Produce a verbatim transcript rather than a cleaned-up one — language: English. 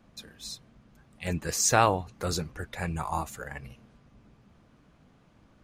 and the cell doesn't pretend to offer any.